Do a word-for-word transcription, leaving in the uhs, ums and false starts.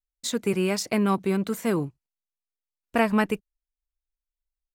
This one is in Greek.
σωτηρίας ενώπιον του Θεού. Πραγματικά